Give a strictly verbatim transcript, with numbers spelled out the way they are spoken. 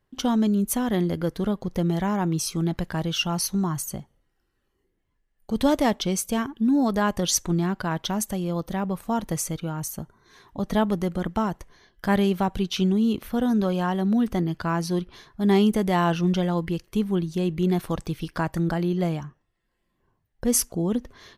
nicio amenințare în legătură cu temerara misiune pe care și-o asumase. Cu toate acestea, nu odată își spunea că aceasta e o treabă foarte serioasă, o treabă de bărbat, care îi va pricinui fără îndoială multe necazuri înainte de a ajunge la obiectivul ei bine fortificat în Galileea. Pe scurt,